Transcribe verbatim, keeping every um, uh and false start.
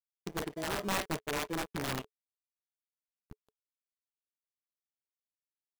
to the development of Golden Point.